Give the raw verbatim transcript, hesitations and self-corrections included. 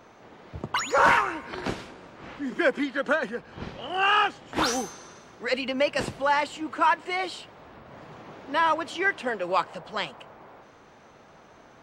Peter Pan! Ready to make us flash, you codfish? Now it's your turn to walk the plank.